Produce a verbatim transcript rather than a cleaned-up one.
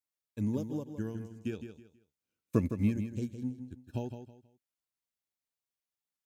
and level up your own skills from communication to culture